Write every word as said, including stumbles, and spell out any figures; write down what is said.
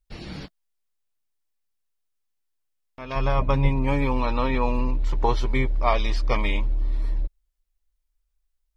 Nalalaban ninyo yung ano, yung supposed to be alis kami.